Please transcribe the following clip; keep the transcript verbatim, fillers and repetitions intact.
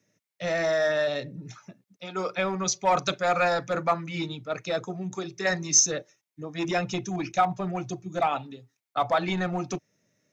è, è, lo, è uno sport per, per bambini, perché comunque il tennis, lo vedi anche tu, il campo è molto più grande, la pallina è molto più